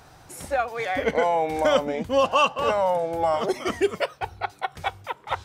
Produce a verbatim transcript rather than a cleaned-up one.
So weird. Oh, mommy. Oh, mommy.